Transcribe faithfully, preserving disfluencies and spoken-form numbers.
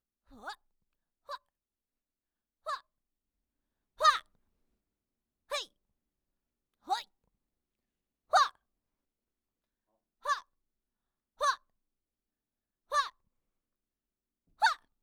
呵，呵，呵，呵，嘿，嘿，呵，呵，呵，呵，呵。